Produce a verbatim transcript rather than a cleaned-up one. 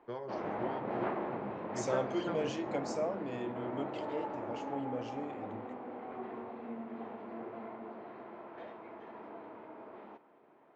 D'accord, je vois. Mais C'est un ça peu ça imagé comme ça, mais le mode create est vachement imagé et donc